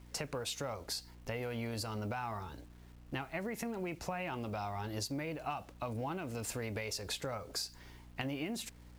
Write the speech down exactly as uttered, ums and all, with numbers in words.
tipper strokes that you'll use on the Bowron. Now everything that we play on the Bowron is made up of one of the three basic strokes, and the instrument